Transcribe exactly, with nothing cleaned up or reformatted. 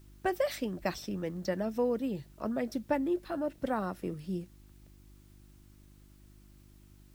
Byddech chi'n gallu mynd yna fory, ond mae'n dibynnu pa mor braf yw hi.